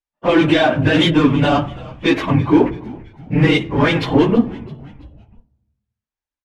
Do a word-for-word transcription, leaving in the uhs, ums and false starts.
Olga Davidovna Petrenko, née Weintraub,